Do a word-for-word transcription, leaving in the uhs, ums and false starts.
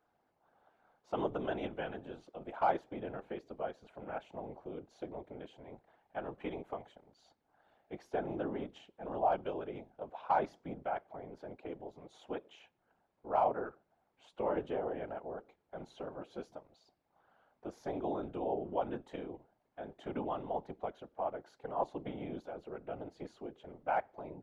Some of the many advantages of the high-speed interface devices from National include signal conditioning and repeating functions, extending the reach and reliability of high-speed backplanes and cables in switch, router, storage area network, and server systems. The single and dual one to two and two to one multiplexer products can also be used as a redundancy switch in backplane